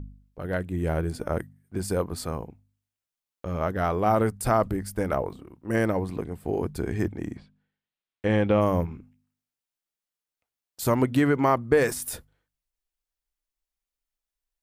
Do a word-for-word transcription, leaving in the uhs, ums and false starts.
I gotta give y'all this uh, this episode. Uh, I got a lot of topics that I was, man, I was looking forward to hitting these. And um, so I'm gonna give it my best.